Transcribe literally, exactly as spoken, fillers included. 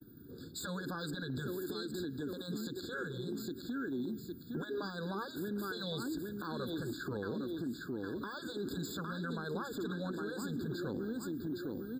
So if I was going to defeat an insecurity, insecurity, when my life when my feels life out, of control, out of control, I then can surrender my life to the one who is in control.